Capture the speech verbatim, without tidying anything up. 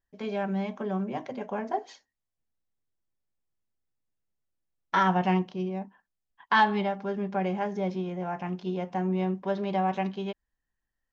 te llamé de Colombia, ¿que te acuerdas? Ah, Barranquilla. Ah, mira, pues mi pareja es de allí, de Barranquilla también. Pues mira, Barranquilla.